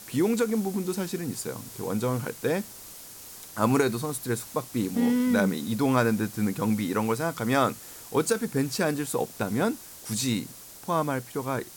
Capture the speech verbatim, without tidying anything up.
비용적인 부분도 사실은 있어요. 원정을 갈 때 아무래도 선수들의 숙박비, 뭐 음. 그다음에 이동하는 데 드는 경비 이런 걸 생각하면 어차피 벤치에 앉을 수 없다면 굳이 포함할 필요가